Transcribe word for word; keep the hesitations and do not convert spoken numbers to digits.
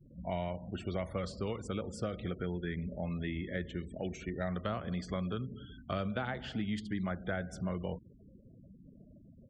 our, which was our first store. It's a little circular building on the edge of Old Street Roundabout in East London. Um, that actually used to be my dad's mobile.